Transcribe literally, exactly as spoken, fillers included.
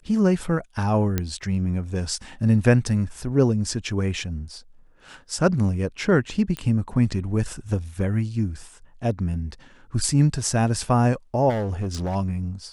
He lay for hours dreaming of this and inventing thrilling situations. Suddenly at church he became acquainted with the very youth, Edmund, who seemed to satisfy all his longings.